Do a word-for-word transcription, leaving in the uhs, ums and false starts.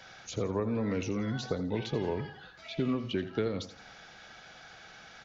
Observem només un instant qualsevol si un objecte està